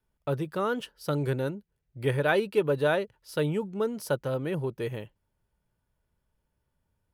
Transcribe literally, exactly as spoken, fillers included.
अधिकांश संघनन गहराई के बजाय संयुग्मन सतह में होते हैं।